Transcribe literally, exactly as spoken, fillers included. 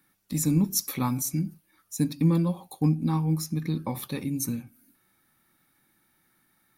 Diese Nutzpflanzen sind immer noch Grundnahrungsmittel auf der Insel.